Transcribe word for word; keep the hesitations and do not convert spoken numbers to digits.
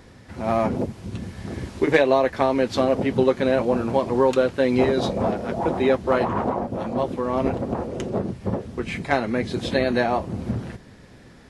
Uh, we've had a lot of comments on it, people looking at it wondering what in the world that thing is. Uh, I put the upright uh, muffler on it, which kind of makes it stand out.